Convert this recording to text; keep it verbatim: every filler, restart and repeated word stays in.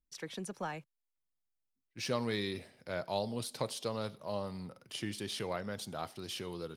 Restrictions apply. Sean, we uh, almost touched on it on Tuesday's show. I mentioned after the show that it